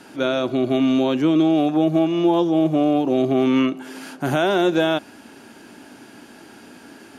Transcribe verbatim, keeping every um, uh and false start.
جباههم وجنوبهم وظهورهم هذا